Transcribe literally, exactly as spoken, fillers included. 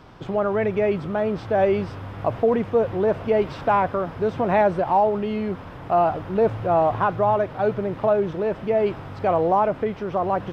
It's one of Renegade's mainstays, a forty foot lift gate stacker. This one has the all new uh, lift uh, hydraulic open and close lift gate. It's got a lot of features I'd like to